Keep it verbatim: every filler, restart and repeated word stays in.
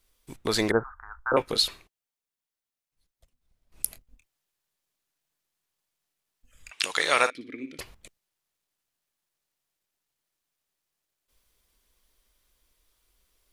los ingresos que yo espero, pues ok, ahora tu pregunta.